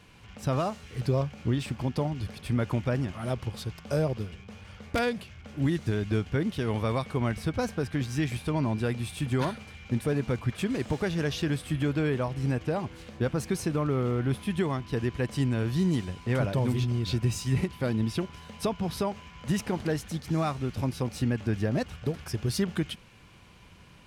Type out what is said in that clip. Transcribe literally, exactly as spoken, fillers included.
Ça va ? Et toi ? Oui, je suis content que tu m'accompagnes. Voilà pour cette heure de punk. Oui, de, de punk. On va voir comment elle se passe parce que je disais justement, on est en direct du studio un, une fois n'est pas coutume. Et pourquoi j'ai lâché le studio deux et l'ordinateur ? Bien parce que c'est dans le, le studio un qui a des platines vinyles. Et tout voilà, donc vinyle. J'ai décidé de faire une émission cent pour cent disque en plastique noir de trente centimètres de diamètre. Donc c'est possible que tu...